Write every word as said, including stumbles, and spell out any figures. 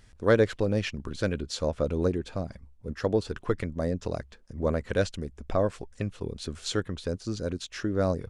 The right explanation presented itself at a later time, when troubles had quickened my intellect, and when I could estimate the powerful influence of circumstances at its true value.